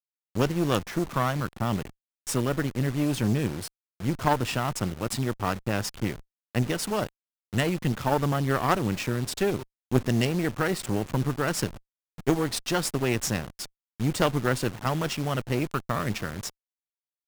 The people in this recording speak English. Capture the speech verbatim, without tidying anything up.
Whether you love true crime or comedy, celebrity interviews or news, you call the shots on what's in your podcast queue. And guess what? Now you can call them on your auto insurance too, with the Name Your Price tool from Progressive. It works just the way it sounds. You tell Progressive how much you want to pay for car insurance,